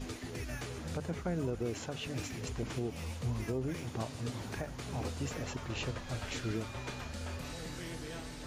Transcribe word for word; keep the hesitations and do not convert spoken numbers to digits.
Butterfly lovers such as Mister Fu will worry about the impact of this exhibition on children.